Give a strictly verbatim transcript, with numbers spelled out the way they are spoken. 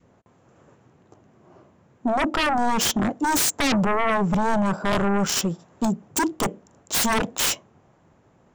Ну конечно, и с тобой время хороший идти-то черчь.